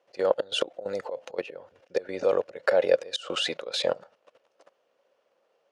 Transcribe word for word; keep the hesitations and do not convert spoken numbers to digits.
convirtió en su único apoyo debido a lo precaria de su situación.